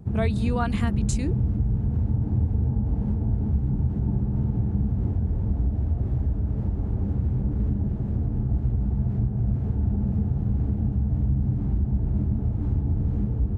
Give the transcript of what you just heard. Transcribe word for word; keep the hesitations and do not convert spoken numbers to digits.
But are you unhappy too?